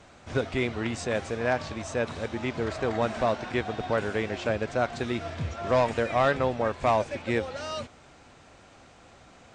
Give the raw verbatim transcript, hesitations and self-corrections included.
The game resets, and it actually said, I believe there was still one foul to give on the part of Rain or Shine. That's actually wrong. There are no more fouls to give.